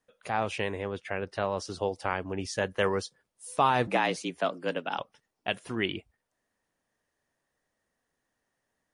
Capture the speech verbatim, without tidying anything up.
Kyle Shanahan was trying to tell us this whole time when he said there was five guys he felt good about at three.